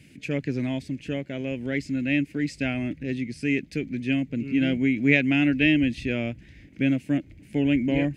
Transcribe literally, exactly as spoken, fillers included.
Truck is an awesome truck. I love racing it and freestyling. As you can see, it took the jump, and mm-hmm. you know, we we had minor damage. Uh, been a front four link bar. Yep.